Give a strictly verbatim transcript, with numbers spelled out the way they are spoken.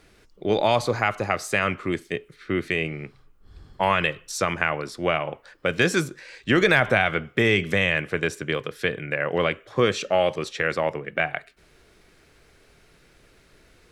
will also have to have soundproofing on it somehow as well. But this is, you're going to have to have a big van for this to be able to fit in there, or like push all those chairs all the way back.